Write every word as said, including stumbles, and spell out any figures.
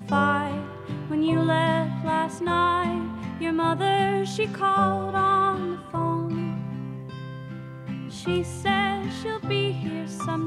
fight when you left last night. Your mother, she called on the phone. She said she'll be here someday.